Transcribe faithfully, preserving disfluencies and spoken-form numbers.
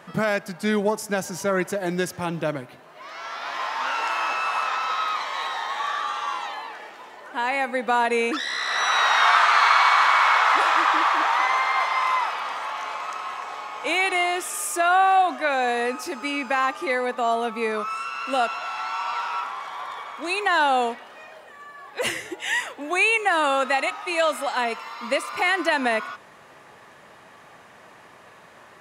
prepared to do what's necessary to end this pandemic. Hi, everybody. It is so good to be back here with all of you. Look, we know, we know that it feels like this pandemic